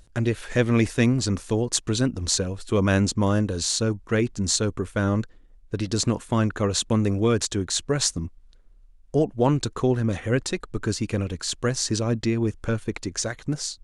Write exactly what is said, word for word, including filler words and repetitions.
And if heavenly things and thoughts present themselves to a man's mind as so great and so profound that he does not find corresponding words to express them, ought one to call him a heretic because he cannot express his idea with perfect exactness?